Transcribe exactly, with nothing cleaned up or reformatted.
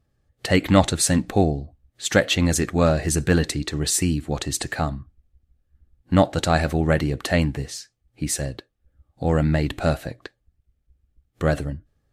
Take not of Saint Paul, stretching as it were his ability to receive what is to come. Not that I have already obtained this, he said, or am made perfect. Brethren,